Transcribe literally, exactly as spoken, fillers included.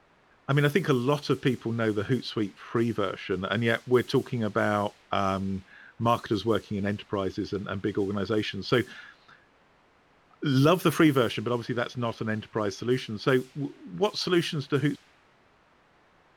I mean, I think a lot of people know the Hootsuite free version, and yet we're talking about um, marketers working in enterprises and, and big organizations. So love the free version, but obviously that's not an enterprise solution. So w- what solutions do Hootsuite